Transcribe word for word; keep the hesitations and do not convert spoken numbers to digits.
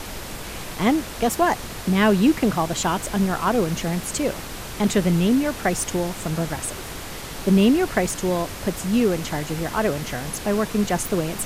And guess what? Now you can call the shots on your auto insurance too. Enter the Name Your Price tool from Progressive. The Name Your Price tool puts you in charge of your auto insurance by working just the way it's